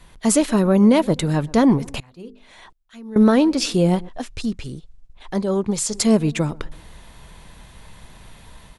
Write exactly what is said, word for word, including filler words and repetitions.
As if I were never to have done with Caddy, I'm reminded here of Pee-Pee and old Mister Turveydrop.